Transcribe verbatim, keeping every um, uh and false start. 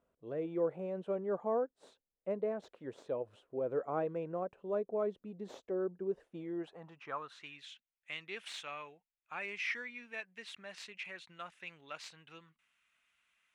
Lay your hands on your hearts, and ask yourselves whether I may not likewise be disturbed with fears and jealousies. And if so, I assure you that this message has nothing lessened them.